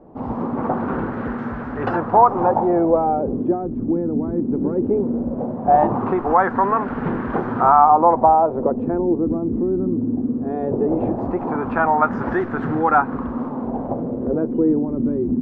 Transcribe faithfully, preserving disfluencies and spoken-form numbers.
It's important that you uh, judge where the waves are breaking and keep away from them. Uh, a lot of bars have got channels that run through them, and uh, you should stick to the channel that's the deepest water, and that's where you want to be.